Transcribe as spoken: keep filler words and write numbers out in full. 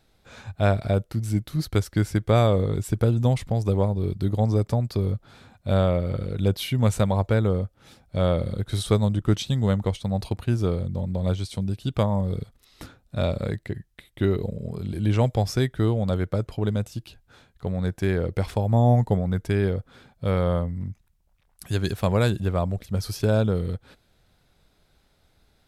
à, à toutes et tous, parce que c'est pas, euh, c'est pas évident, je pense, d'avoir de, de grandes attentes euh, euh, là-dessus. Moi, ça me rappelle, euh, euh, que ce soit dans du coaching ou même quand je suis en entreprise, euh, dans, dans la gestion d'équipe, hein, euh, euh, que, que on, les gens pensaient qu'on n'avait pas de problématique, comme on était euh, performant, comme on était... Euh, euh, y avait, enfin voilà, il y avait un bon climat social... Euh,